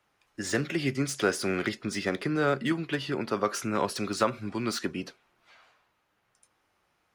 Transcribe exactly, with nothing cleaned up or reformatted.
Sämtliche Dienstleistungen richten sich an Kinder, Jugendliche und Erwachsene aus dem gesamten Bundesgebiet.